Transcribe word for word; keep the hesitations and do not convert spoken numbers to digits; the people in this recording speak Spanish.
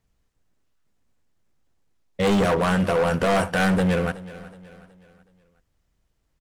Ey, aguanta, aguanta bastante, mi hermano.